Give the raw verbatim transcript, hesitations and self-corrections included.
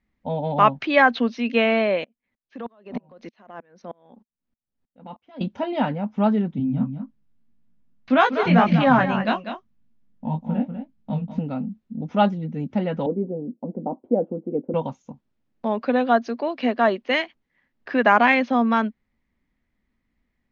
어어어. 마피아 조직에 들어가게 된 거지, 잘하면서. 야, 마피아 이탈리아 아니야? 브라질에도 있냐? 브라질이 브라질이 마피아 마피아 아닌가? 아닌가? 어, 그래? 어, 그래? 아무튼간 뭐 브라질이든 이탈리아든 어디든 아무튼 마피아 조직에 들어갔어. 어, 그래가지고 걔가 이제 그 나라에서만